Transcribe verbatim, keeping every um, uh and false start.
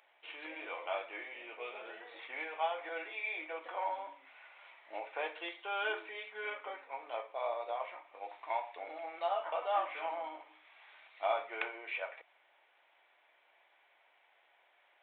Sur la dure, sur un vieux lit de camp, on fait triste figure quand on n'a pas d'argent, quand on n'a pas d'argent. Adieu, cher